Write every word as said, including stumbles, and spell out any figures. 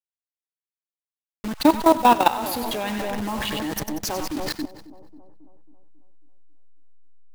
Motoko Baba also joined the promotion as a consultant.